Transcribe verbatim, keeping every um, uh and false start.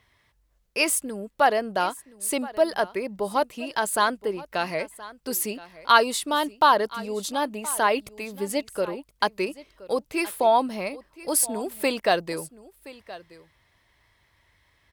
ਇਸ ਨੂੰ ਭਰਨ ਦਾ ਸਿੰਪਲ ਅਤੇ ਬਹੁਤ ਹੀ ਆਸਾਨ ਤਰੀਕਾ ਹੈ, ਤੁਸੀਂ ਆਯੁਸ਼ਮਾਨ ਭਾਰਤ ਯੋਜਨਾ ਦੀ ਸਾਈਟ 'ਤੇ ਵਿਜ਼ਿਟ ਕਰੋ ਅਤੇ ਉੱਥੇ ਫਾਰਮ ਹੈ ਉਸ ਨੂੰ ਫਿਲ ਕਰ ਦਿਓ।